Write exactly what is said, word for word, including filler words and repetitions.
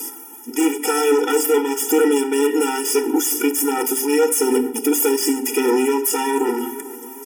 Divi kaili aizdomās turamie mēģināja sevi uzspricinātu uz lielceli, bet uztaisīja tikai lielu caurumu.